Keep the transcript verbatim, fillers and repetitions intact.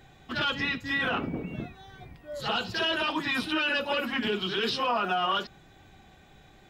Kutatitira. Sachana kuti iswere confidence zveshwana.